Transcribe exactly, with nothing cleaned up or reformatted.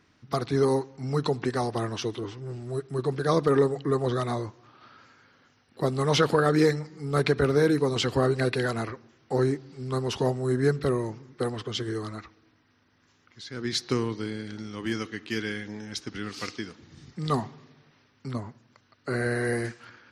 Un partido muy complicado para nosotros, muy, muy complicado, pero lo, lo hemos ganado. Cuando no se juega bien no hay que perder y cuando se juega bien hay que ganar. Hoy no hemos jugado muy bien, pero, pero hemos conseguido ganar. ¿Qué se ha visto del Oviedo que quiere en este primer partido? No, no. Eh,